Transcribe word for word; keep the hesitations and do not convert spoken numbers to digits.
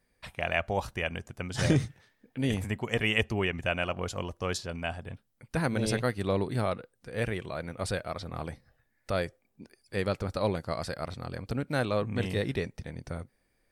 häkäillä ja pohtia nyt tämmöisiä niin. niin kuin eri etuja, mitä näillä voisi olla toisensa nähden. Tähän mennessä niin. kaikilla on ollut ihan erilainen asearsenaali, tai ei välttämättä ollenkaan asearsenaalia, mutta nyt näillä on niin. melkein identtinen, niin tämä